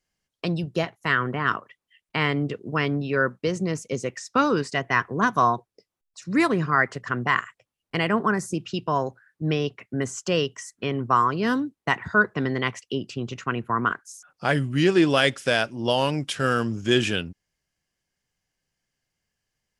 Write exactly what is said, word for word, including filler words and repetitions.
and you get found out. And when your business is exposed at that level, it's really hard to come back. And I don't want to see people make mistakes in volume that hurt them in the next eighteen to twenty-four months. I really like that long-term vision.